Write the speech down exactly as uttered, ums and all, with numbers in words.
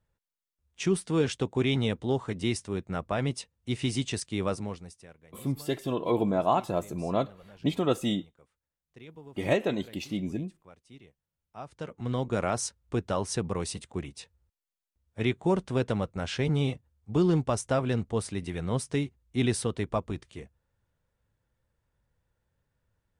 Чувствуя, что курение плохо действует на память и физические возможности организма. fünfhundert, sechshundert Euro mehr Rate hast im Monat. Nicht nur, dass die Gehälter nicht gestiegen sind. Автор много раз пытался бросить курить. Рекорд в этом отношении был им поставлен после девяностой или сотой попытки.